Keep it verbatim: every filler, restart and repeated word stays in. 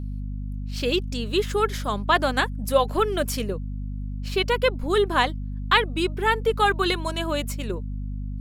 সেই টিভি শোর সম্পাদনা জঘন্য ছিল। সেটাকে ভুলভাল আর বিভ্রান্তিকর বলে মনে হয়েছিল।